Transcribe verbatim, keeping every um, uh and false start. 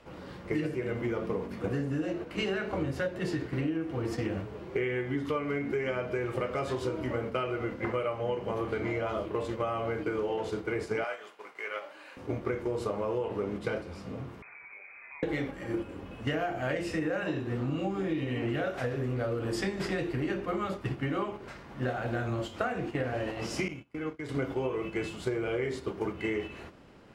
que ¿Desde, ya tienen vida propia. ¿Desde qué edad comenzaste a escribir poesía? Eh, virtualmente ante el fracaso sentimental de mi primer amor cuando tenía aproximadamente doce, trece años, porque era un precoz amador de muchachas, ¿no? Eh, eh, ya a esa edad, desde muy, ya en la adolescencia, escribías poemas, te inspiró la, la nostalgia. Eh. Sí, creo que es mejor que suceda esto, porque